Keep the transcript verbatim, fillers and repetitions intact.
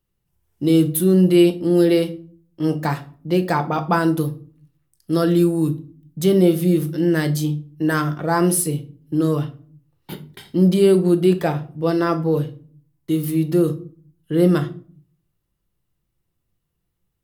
n'etu ndị nwere nka dịka Kpakpando, Nollywood, Genevieve Nnaji na Ramsey Nouah. Ndị egwu dịka Burna Boy, Davido, Rema